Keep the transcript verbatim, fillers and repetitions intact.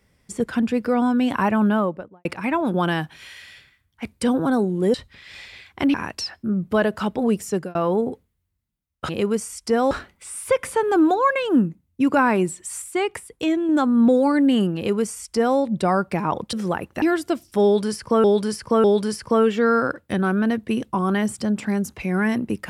Is the country girl in me? I don't know, but like, I don't want to, I don't want to live and that. But a couple weeks ago, it was still six in the morning. You guys, six in the morning. It was still dark out like that. Here's the full disclosure, full disclosure, full disclosure, and I'm going to be honest and transparent because